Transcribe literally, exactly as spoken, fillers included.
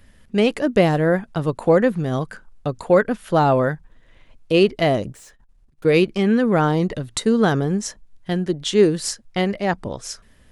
Make a batter of a quart of milk, a quart of flour, eight eggs. Grate in the rind of two lemons and the juice and apples.